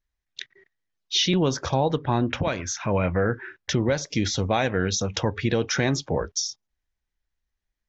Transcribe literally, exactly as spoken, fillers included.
She was called upon twice, however, to rescue survivors of torpedoed transports.